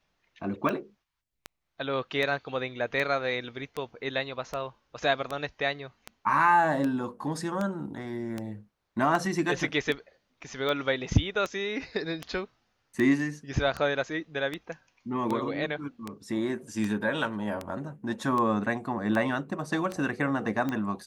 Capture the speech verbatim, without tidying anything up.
¿A los cuales? A los que eran como de Inglaterra, del Britpop el año pasado. O sea, perdón, este año. Ah, en los, ¿cómo se llaman? Eh... No, sí, sí, Ese cacho. que se, que se pegó el bailecito así en el show. Sí, sí, sí. Y que se bajó de la, si- de la pista. No me Muy acuerdo bueno. mucho, pero sí, sí se traen las medias bandas. De hecho, traen como el año antes pasó igual, se trajeron a The Candlebox.